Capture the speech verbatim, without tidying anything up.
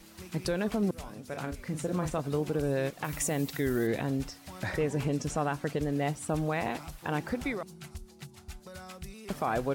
I don't know if I'm wrong, but I consider myself a little bit of an accent guru, and there's a hint of South African in there somewhere, and I could be wrong. If I would